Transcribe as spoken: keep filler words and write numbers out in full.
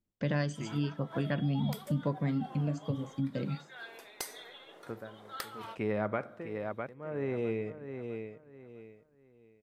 pero a veces sí Sí, dejo colgarme un poco en, en las cosas interiores. totalmente. Porque aparte, el tema de,